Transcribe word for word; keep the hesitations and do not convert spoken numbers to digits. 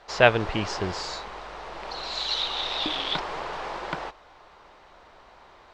Seven pieces.